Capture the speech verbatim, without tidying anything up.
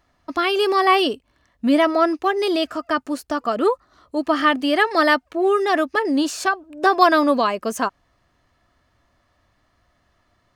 तपाईँले मलाई मेरा मनपर्ने लेखकका पुस्तकहरू उपहार दिएर मलाई पूर्ण रूपमा निशब्द बनाउनुभएको छ!